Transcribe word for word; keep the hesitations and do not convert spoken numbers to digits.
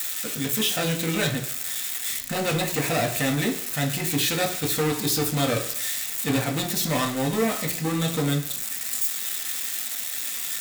اللي فيش حاجة الراهن. نقدر نحكي حلقة كاملة عن كيف الشركة بتفوت استثمارات. إذا حابين تسمعوا عن الموضوع اكتبوا لنا كومنت.